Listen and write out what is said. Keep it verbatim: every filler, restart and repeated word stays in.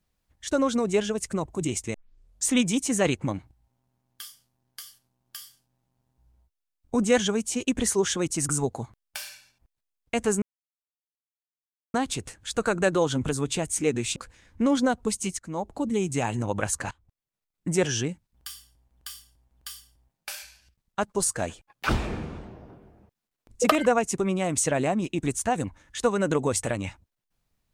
что нужно удерживать кнопку действия. Следите за ритмом. Удерживайте и прислушивайтесь к звуку. Это значит, что когда должен прозвучать следующий, нужно отпустить кнопку для идеального броска. Держи. Отпускай. Теперь давайте поменяемся ролями и представим, что вы на другой стороне.